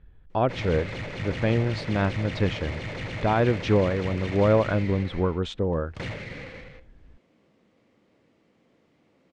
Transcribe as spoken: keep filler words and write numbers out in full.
Oughtred, the famous mathematician, died of joy when the royal emblems were restored.